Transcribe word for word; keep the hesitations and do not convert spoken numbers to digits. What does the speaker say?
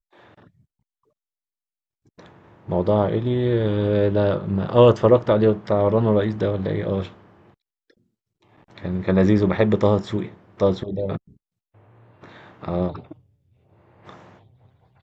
موضوع عائلي. آه، لا ما اه اتفرجت عليه بتاع رنا رئيس ده ولا ايه؟ اه كان كان لذيذ، وبحب طه دسوقي. طه دسوقي ده. اه